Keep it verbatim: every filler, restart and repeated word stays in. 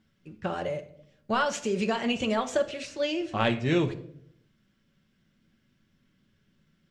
Got it. Wow, Steve, you got anything else up your sleeve? I do.